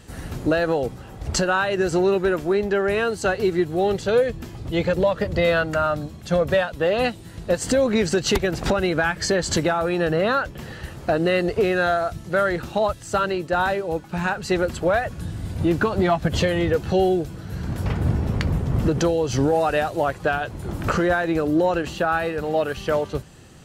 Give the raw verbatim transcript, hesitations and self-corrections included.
level. Today there's a little bit of wind around, so if you'd want to, you could lock it down um, to about there. It still gives the chickens plenty of access to go in and out, and then in a very hot sunny day, or perhaps if it's wet, you've got the opportunity to pull the doors right out like that, creating a lot of shade and a lot of shelter